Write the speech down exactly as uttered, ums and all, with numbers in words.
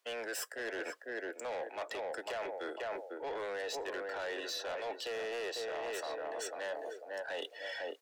ミングスクールスクールの、まあ、テックキャンプキャンプを運営している会社の経営者さんですね。はい。はい